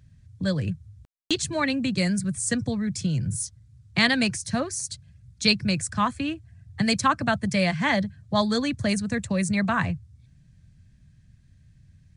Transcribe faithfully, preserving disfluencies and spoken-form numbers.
Lily. Each morning begins with simple routines. Anna makes toast, Jake makes coffee, and they talk about the day ahead while Lily plays with her toys nearby.